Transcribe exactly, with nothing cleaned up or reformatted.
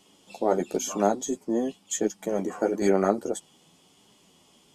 Quali personaggi cerchino di far dire un altro